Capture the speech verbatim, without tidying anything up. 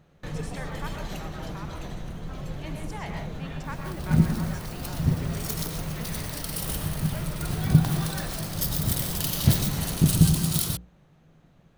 to start talking about the topic. Instead, make talking about your philosophy